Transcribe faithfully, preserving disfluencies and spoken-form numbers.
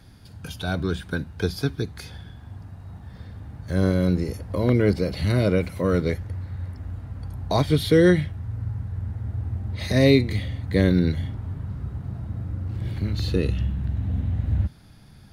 establishment Pacific, and the owner that had it, or the officer Hagen, let's see,